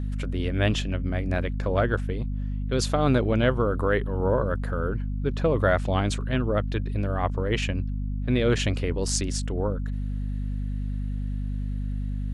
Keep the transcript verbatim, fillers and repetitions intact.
After the invention of magnetic telegraphy, it was found that whenever a great aurora occurred, the telegraph lines were interrupted in their operation and the ocean cables ceased to work.